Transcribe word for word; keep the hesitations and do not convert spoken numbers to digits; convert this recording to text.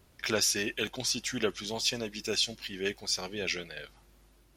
Classée, elle constitue la plus ancienne habitation privée conservée à Genève.